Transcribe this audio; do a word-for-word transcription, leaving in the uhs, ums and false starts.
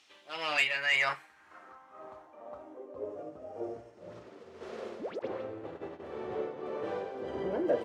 ママはいらないよ。なんだ